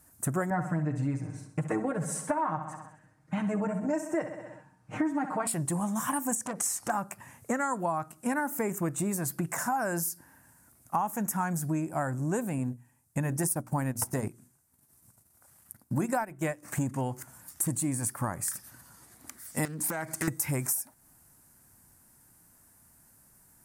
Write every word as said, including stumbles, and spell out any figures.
to bring our friend to Jesus. If they would have stopped, man, they would have missed it. Here's my question. Do a lot of us get stuck in our walk, in our faith with Jesus because oftentimes we are living in a disappointed state? We got to get people to Jesus Christ. In fact, it takes